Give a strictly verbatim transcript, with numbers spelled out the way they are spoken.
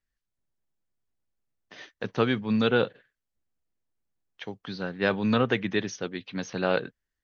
E tabii bunları çok güzel. Ya bunlara da gideriz tabii ki. Mesela